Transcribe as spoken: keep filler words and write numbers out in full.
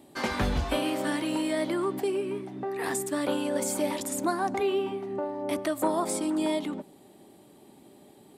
Эйфория любви, растворилось сердце, смотри, это вовсе не любовь.